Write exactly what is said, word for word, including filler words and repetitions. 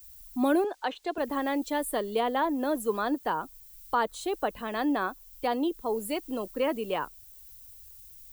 म्हणून अष्टप्रधानांच्या सल्ल्याला न जुमानता पाचशे पठाणांना त्यांनी फौजेत नोकऱ्या दिल्या.